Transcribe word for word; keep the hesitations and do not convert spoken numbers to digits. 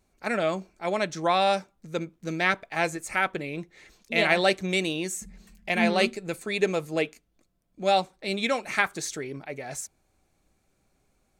I don't know, I want to draw the the map as it's happening. And yeah. I like minis, and mm-hmm. I like the freedom of like, well, and you don't have to stream, I guess.